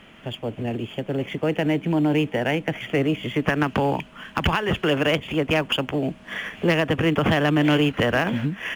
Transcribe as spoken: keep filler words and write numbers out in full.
Θα σου πω την αλήθεια, το λεξικό ήταν έτοιμο νωρίτερα, οι καθυστερήσεις ήταν από, από άλλες πλευρές, γιατί άκουσα που λέγατε πριν το θέλαμε νωρίτερα. Mm-hmm.